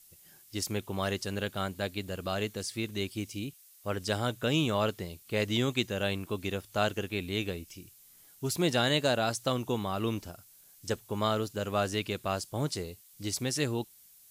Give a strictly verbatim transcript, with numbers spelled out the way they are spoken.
जिसमें कुमारी चंद्रकांता की दरबारी तस्वीर देखी थी और जहां कई औरतें कैदियों की तरह इनको गिरफ्तार करके ले गई थी, उसमें जाने का रास्ता उनको मालूम था। जब कुमार उस दरवाजे के पास पहुंचे जिसमें से हो